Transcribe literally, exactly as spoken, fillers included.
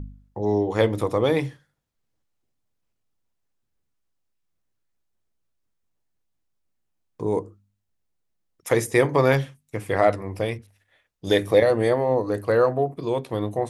O Hamilton também? O- Faz tempo, né? Que a Ferrari não tem. Leclerc mesmo, Leclerc é um bom piloto, mas não